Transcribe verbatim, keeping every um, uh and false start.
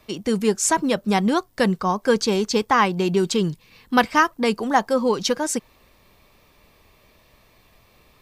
Từ việc sáp nhập nhà nước cần có cơ chế chế tài để điều chỉnh. Mặt khác, đây cũng là cơ hội cho các dịch